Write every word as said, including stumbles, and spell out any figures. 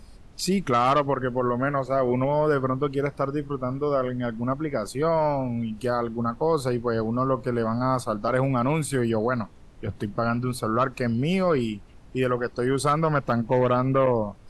Sí, claro, porque por lo menos, o sea, uno de pronto quiere estar disfrutando de al- en alguna aplicación y que alguna cosa y pues uno lo que le van a saltar es un anuncio y yo, bueno, yo estoy pagando un celular que es mío y, y de lo que estoy usando me están cobrando